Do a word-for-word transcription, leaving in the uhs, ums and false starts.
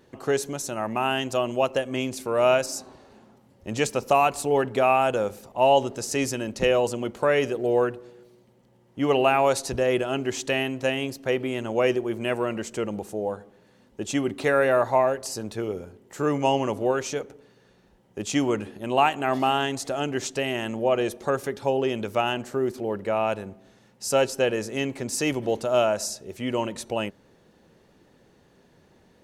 Christmas and our minds on what that means for us. And just the thoughts, Lord God, of all that the season entails. And we pray that, Lord, You would allow us today to understand things maybe in a way that we've never understood them before. That You would carry our hearts into a true moment of worship. That You would enlighten our minds to understand what is perfect, holy, and divine truth, Lord God, and such that is inconceivable to us if You don't explain it.